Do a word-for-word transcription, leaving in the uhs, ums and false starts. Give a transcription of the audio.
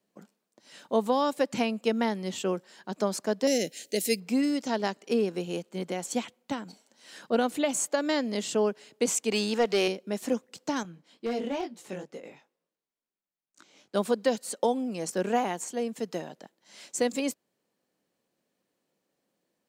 Och varför tänker människor att de ska dö? Det är för Gud har lagt evigheten i deras hjärtan. Och de flesta människor beskriver det med fruktan. Jag är rädd för att dö. De får dödsångest och rädsla inför döden. Sen finns